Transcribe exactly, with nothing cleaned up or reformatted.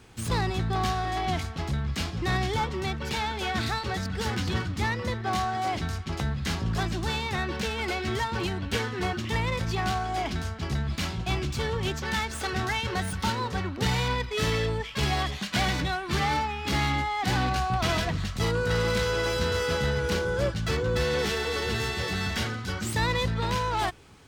Sonny boy, now let me tell you how much good you've done me, boy. Cause when I'm feeling low, you give me plenty joy. Into each life some rain must fall, but with you here, there's no rain at all. Ooh, ooh, Sonny boy.